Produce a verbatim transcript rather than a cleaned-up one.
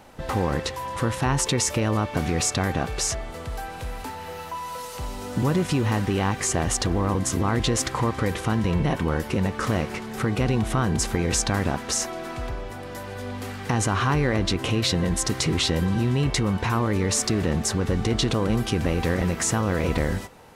Port, for faster scale-up of your startups. What if you had the access to world's largest corporate funding network in a click, for getting funds for your startups? As a higher education institution, you need to empower your students with a digital incubator and accelerator.